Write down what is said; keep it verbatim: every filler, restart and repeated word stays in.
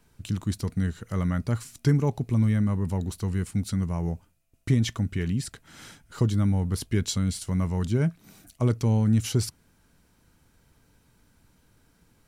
kilku istotnych elementach. W tym roku planujemy, aby w Augustowie funkcjonowało pięć kąpielisk. Chodzi nam o bezpieczeństwo na wodzie, ale to nie wszystko.